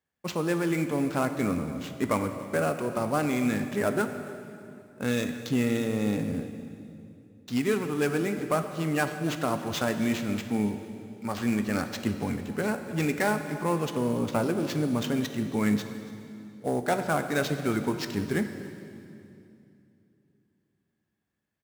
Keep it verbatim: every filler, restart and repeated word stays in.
στο leveling των χαρακτήρων όμως. Είπαμε ότι πέρα το ταβάνι είναι τριάντα ε, και κυρίως με το leveling υπάρχει μια χούφτα από side missions που μας δίνουν και ένα skill point εκεί πέρα. Γενικά η πρόοδος στο, στα levels είναι που μας φέρνει skill points. Ο κάθε χαρακτήρας έχει το δικό του skill tree.